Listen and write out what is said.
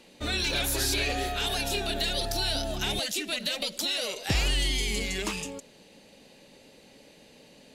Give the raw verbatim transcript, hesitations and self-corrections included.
Really got some shit. I would keep a double clip. I would keep a double clip. Hey.